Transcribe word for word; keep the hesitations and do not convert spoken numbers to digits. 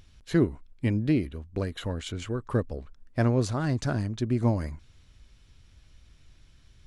Two, indeed, of Blake's horses were crippled, and it was high time to be going.